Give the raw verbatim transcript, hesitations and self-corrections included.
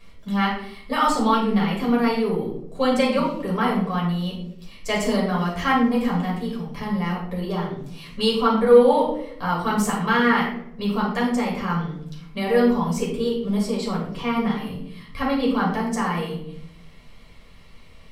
นะคะแล้วอสม.อยู่ไหนทำอะไรอยู่ควรจะยุบหรือไม่องค์กรนี้จะเชิญมาว่าท่านได้ทำหน้าที่ของท่านแล้วหรือยังมีความรู้ความสามารถมีความตั้งใจทำในเรื่องของสิทธิมนุษยชนแค่ไหนถ้าไม่มีความตั้งใจ